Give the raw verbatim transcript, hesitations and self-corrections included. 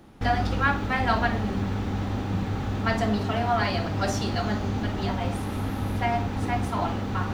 กำลังคิดว่าไม่แล้วมันมันจะมีเขาเรียกว่าอะไรอ่ะเหมือนพอฉีดแล้วมันมันมีอะไรแทรกแทรกซ้อนหรือเปล่า